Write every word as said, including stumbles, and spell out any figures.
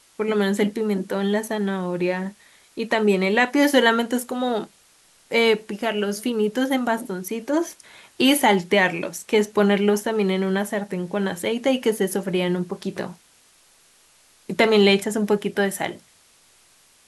Por lo menos el pimentón, la zanahoria y también el apio solamente es como eh, picarlos finitos en bastoncitos y saltearlos, que es ponerlos también en una sartén con aceite y que se sofrían un poquito. Y también le echas un poquito de sal.